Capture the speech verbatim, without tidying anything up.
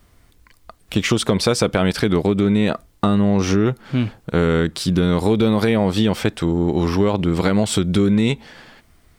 quelque chose comme ça, ça permettrait de redonner un enjeu mmh. euh, qui donne, redonnerait envie en fait aux, aux joueurs de vraiment se donner